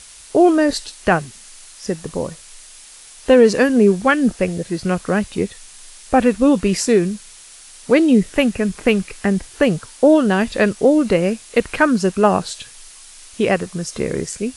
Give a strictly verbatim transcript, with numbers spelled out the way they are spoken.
"Almost done," said the boy. "There is only one thing that is not right yet, but it will be soon. When you think and think and think all night and all day, it comes at last," he added mysteriously.